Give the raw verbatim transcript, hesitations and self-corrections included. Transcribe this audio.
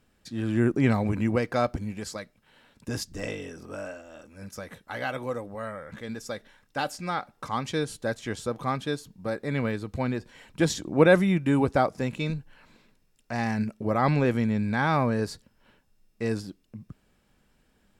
You're, you know, when you wake up and you're just like, this day is, uh, and it's like, I gotta go to work, and it's like, that's not conscious, that's your subconscious. But anyways, the point is, just whatever you do without thinking. And what I'm living in now is, is